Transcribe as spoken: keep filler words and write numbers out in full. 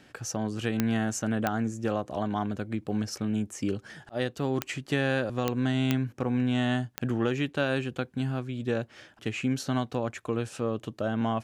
Samozřejmě se nedá nic dělat, ale máme takový pomyslný cíl. A je to určitě velmi pro mě důležité, že ta kniha vyjde. Těším se na to, ačkoliv to téma